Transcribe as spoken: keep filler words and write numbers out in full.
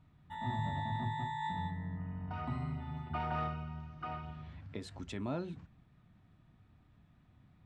¿Escuché mal?